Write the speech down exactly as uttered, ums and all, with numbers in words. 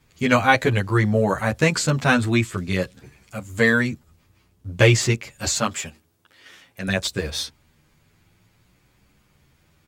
You know, I couldn't agree more. I think sometimes we forget a very basic assumption, and that's this.